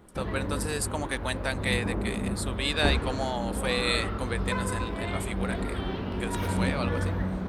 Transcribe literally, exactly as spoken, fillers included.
Pero entonces es como que cuentan que de que su vida y cómo fue convirtiéndose en, en la figura que, que después fue o algo así.